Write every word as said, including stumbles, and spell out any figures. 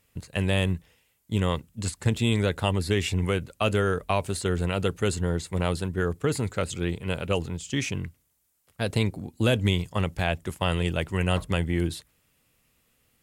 And then, you know, just continuing that conversation with other officers and other prisoners when I was in Bureau of Prisons custody in an adult institution, I think led me on a path to finally like renounce my views